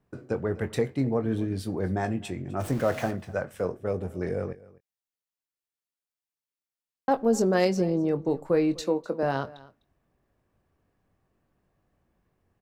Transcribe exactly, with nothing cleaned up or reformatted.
that we're protecting, what it is that we're managing. And I think I came to that relatively early. That was amazing in your book, where you talk about